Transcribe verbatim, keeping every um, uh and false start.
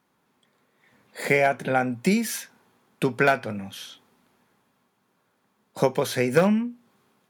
Ge Atlantis tu Plátonos. Jo Poseidón